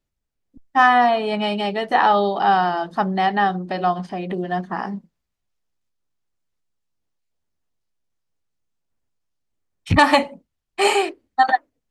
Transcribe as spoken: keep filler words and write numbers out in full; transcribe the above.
ใช่ยังไงไงก็จะเอาเอ่อคำแนะนำไปลองใช้ดูนะคะใช่